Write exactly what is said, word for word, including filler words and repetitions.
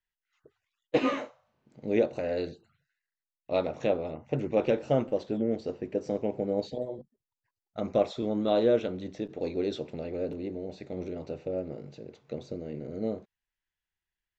Oui, après, ouais, mais après, bah, en fait, je veux pas qu'elle crame parce que bon, ça fait quatre cinq ans qu'on est ensemble. Elle me parle souvent de mariage, elle me dit, tu sais, pour rigoler sur ton rigolade, oui, bon, c'est quand je deviens ta femme, tu sais, des trucs comme ça, nan, nan, nan.